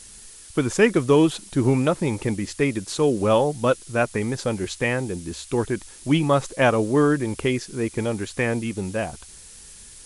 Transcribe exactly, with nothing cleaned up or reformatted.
For the sake of those to whom nothing can be stated so well but that they misunderstand and distort it, we must add a word in case they can understand even that.